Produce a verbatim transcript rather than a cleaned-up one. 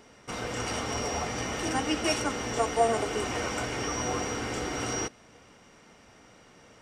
Let me take some football.